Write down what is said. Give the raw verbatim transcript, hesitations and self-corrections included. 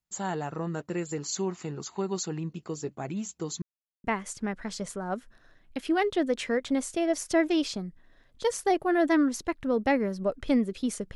a la ronda tres del surf en los Juegos Olímpicos de París dos mil. Best, my precious love, if you enter the church in a state of starvation, just like one of them respectable beggars what pins a piece of